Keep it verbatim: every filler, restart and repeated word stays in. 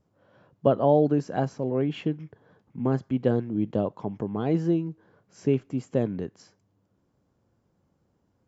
But all this acceleration must be done without compromising safety standards.